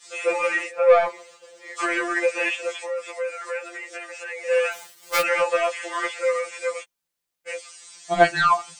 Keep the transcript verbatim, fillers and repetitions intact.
Somebody, um, great organization as far as the way they ran the meet and everything, and whether held out for us, that was, that was, all right now.